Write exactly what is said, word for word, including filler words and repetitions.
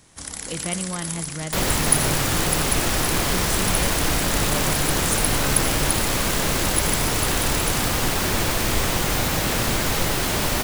If anyone has read this,